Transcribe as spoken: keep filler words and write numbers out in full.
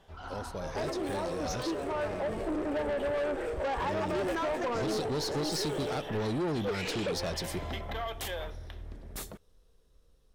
Off white hat's crazy. What's the, what's, what's the secret? I, well, you only buying two of these hats if you.